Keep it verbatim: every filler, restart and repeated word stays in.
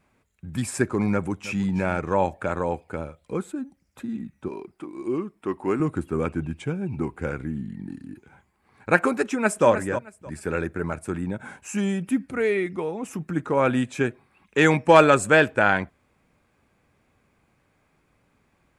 Disse con una vocina roca roca: ho sentito tutto quello che stavate dicendo, carini. Raccontaci una storia, una storia, disse la lepre marzolina. Sì, ti prego, supplicò Alice, e un po' alla svelta anche.